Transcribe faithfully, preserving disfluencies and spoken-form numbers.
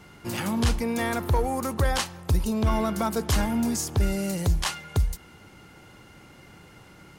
Now I'm looking at a photograph, thinking all about the time we spent.